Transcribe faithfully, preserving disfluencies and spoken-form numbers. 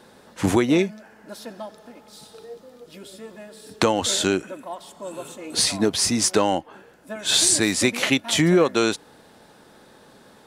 Vous voyez, dans ce synopsis, dans ces écritures de